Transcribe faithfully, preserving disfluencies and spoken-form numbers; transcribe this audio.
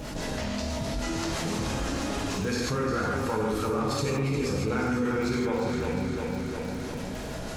This program follows the last ten years of Land Rover's evolving.